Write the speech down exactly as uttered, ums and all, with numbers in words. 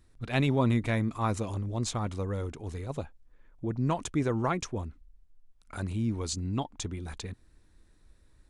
But anyone who came either on one side of the road or the other would not be the right one, and he was not to be let in.